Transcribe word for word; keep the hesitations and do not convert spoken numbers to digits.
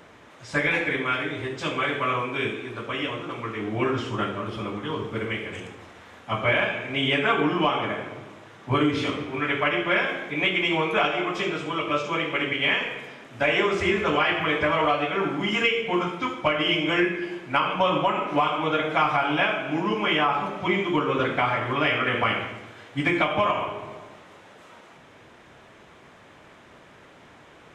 Secretary மாதிரி HM மாதிரி பலர் வந்து இந்த பையன் வந்து நம்மளுடைய ஓல்டு ஸ்டூடெண்ட் அப்படின்னு சொல்லக்கூடிய ஒரு பெருமை கிடைக்கும். அப்போ நீ எதை உள்வாங்குற ஒரு விஷயம், உன்னுடைய படிப்பை இன்னைக்கு நீங்கள் வந்து அதிகபட்சம் இந்த ஸ்கூலில் ப்ளஸ் டூ வரைக்கும் படிப்பீங்க. தயவு செய்து இந்த வாய்ப்புகளை தவற விடாதீர்கள். உயிரை கொடுத்து படியுங்கள். நம்பர் ஒன் வாங்குவதற்காக அல்ல, முழுமையாக புரிந்து கொள்வதற்காக. இவ்வளவுதான் என்னுடைய பாயிண்ட். இதுக்கப்புறம்